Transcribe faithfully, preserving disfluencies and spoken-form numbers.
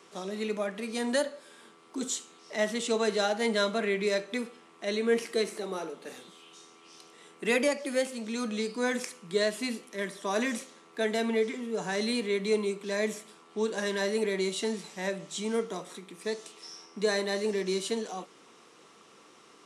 Pathology laboratory के अंदर कुछ ऐसे शोबाजात हैं जहाँ पर रेडियो एक्टिव एलिमेंट्स का इस्तेमाल होता है। Radio active waste include liquids, gases and solids contaminated with highly radionuclides whose ionizing radiations have genotoxic effects. The ionizing radiations of